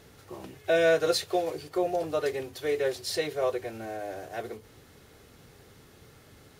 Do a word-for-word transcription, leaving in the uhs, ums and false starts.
Uh, dat is gekomen, gekomen omdat ik in tweeduizend zeven had ik een, uh, heb ik een